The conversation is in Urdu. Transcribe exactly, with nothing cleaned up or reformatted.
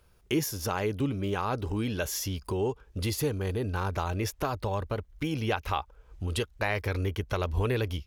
اس زائد المیعاد ہوئی لسی کو جسے میں نے نادانستہ طور پر پی لیا تھا مجھے قے کرنے کی طلب ہونے لگی۔